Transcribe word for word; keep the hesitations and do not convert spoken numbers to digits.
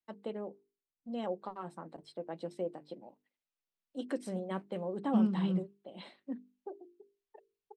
やってる、ね、お母さんたちというか女性たちもいくつになっても歌は歌えるって、うんうん